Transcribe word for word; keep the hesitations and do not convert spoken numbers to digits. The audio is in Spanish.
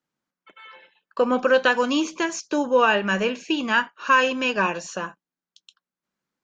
Como protagonistas tuvo a Alma Delfina, Jaime Garza.